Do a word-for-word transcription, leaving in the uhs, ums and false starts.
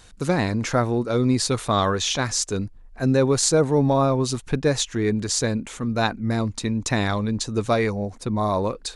The van travelled only so far as Shaston, and there were several miles of pedestrian descent from that mountain town into the Vale to Marlott.